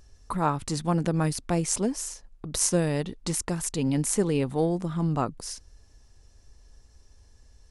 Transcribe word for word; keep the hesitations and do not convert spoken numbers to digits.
Craft is one of the most baseless, absurd, disgusting and silly of all the humbugs.